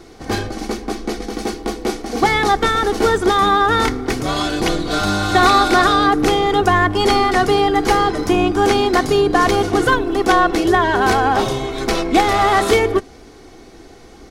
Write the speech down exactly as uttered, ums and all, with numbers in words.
Well, I thought it was love. Thought it was love. Cause my heart went a rocking and I really felt a tingle in my feet, but it was only puppy love. Yes, it was.